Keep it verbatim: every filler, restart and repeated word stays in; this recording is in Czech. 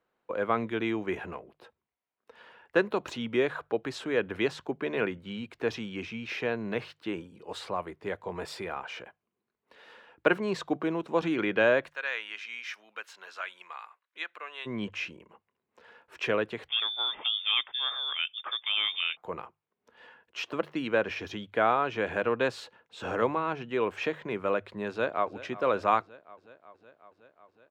evangeliu vyhnout. Tento příběh popisuje dvě skupiny lidí, kteří Ježíše nechtějí oslavit jako Mesiáše. První skupinu tvoří lidé, které Ježíš vůbec nezajímá. Je pro ně ničím. V čele těchto kona. Čtvrtý verš říká, že Herodes shromáždil všechny velekněze a učitele zákona